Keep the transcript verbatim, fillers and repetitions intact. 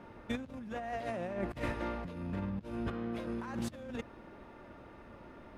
you lack. I truly